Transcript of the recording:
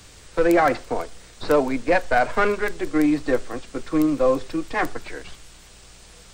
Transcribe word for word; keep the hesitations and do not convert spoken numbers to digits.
for the ice point. So we'd get that one hundred degrees difference between those two temperatures.